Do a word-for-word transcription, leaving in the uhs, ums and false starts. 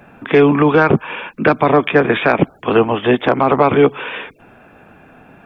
que é un lugar da parroquia de Sar, podemos de chamar barrio,